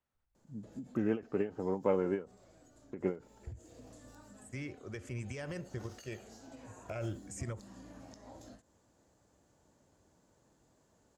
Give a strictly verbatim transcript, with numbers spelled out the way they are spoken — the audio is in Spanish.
Viví la experiencia por un par de días, ¿qué crees? Sí, definitivamente, porque al, si nos